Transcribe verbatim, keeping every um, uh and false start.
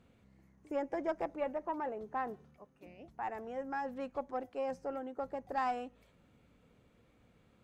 Siento yo que pierde como el encanto. Okay. Para mí es más rico porque esto lo único que trae